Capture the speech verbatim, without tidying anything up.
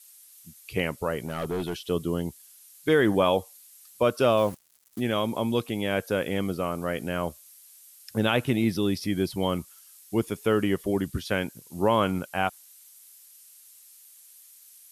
camp right now. Those are still doing very well. But, uh, you know, I'm, I'm looking at uh, Amazon right now, and I can easily see this one with a thirty or forty percent run after